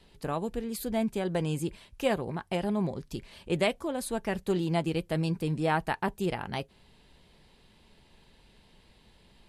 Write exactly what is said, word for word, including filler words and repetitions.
Trovo per gli studenti albanesi, che a Roma erano molti, ed ecco la sua cartolina direttamente inviata a Tirana.